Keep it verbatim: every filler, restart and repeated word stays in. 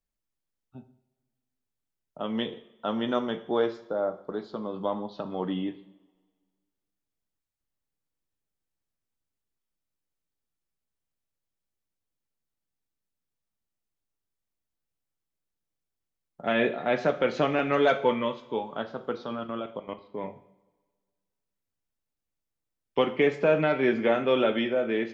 A mí, a mí no me cuesta, por eso nos vamos a morir. A, a esa persona no la conozco, a esa persona no la conozco. ¿Por qué están arriesgando la vida de